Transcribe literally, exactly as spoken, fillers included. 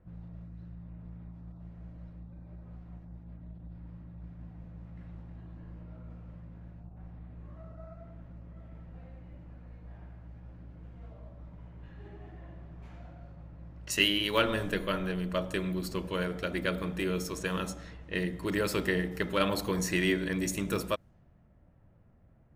Sí, igualmente, Juan, de mi parte un gusto poder platicar contigo estos temas. Eh, curioso que, que podamos coincidir en distintos